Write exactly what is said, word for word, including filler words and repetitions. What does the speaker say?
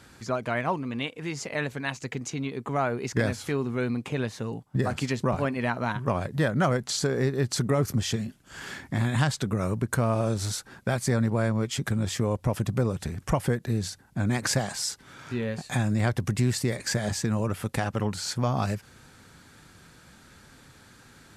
He's like going, hold on a minute, if this elephant has to continue to grow, it's going yes. to fill the room and kill us all. Yes. Like you just right. pointed out that. Right, yeah, no, it's, uh, it, it's a growth machine. And it has to grow because that's the only way in which it can assure profitability. Profit is an excess. Yes. And you have to produce the excess in order for capital to survive.